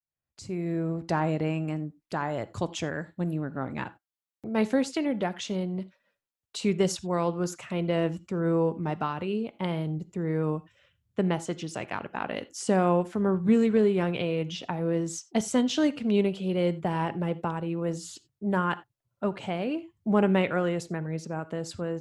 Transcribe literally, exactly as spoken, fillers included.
to dieting and diet culture when you were growing up? My first introduction to this world was kind of through my body and through the messages I got about it. So from a really, really young age, I was essentially communicated that my body was not okay. One of my earliest memories about this was